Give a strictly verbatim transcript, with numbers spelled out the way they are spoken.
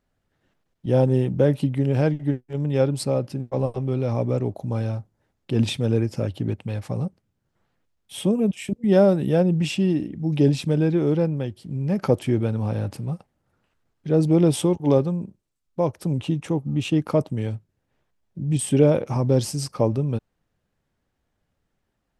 Yani belki günü her günümün yarım saatini falan böyle haber okumaya, gelişmeleri takip etmeye falan. Sonra düşündüm ya, yani bir şey, bu gelişmeleri öğrenmek ne katıyor benim hayatıma? Biraz böyle sorguladım. Baktım ki çok bir şey katmıyor. Bir süre habersiz kaldım.